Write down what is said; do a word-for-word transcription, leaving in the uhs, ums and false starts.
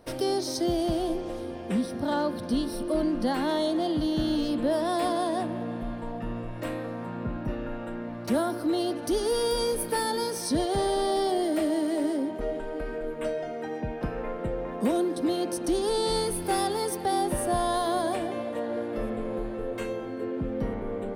Geschehen, ich brauch dich und deine Liebe. Doch mit dir ist alles schön und mit dir ist alles besser.